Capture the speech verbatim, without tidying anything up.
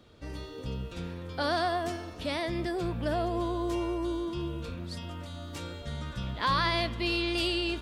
A candle glows, and I believe